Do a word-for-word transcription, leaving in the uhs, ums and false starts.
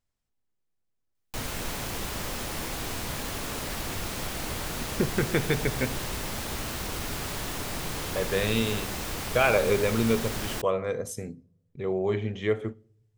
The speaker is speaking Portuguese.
É bem. Cara, eu lembro do meu tempo de escola, né? Assim, eu hoje em dia eu fico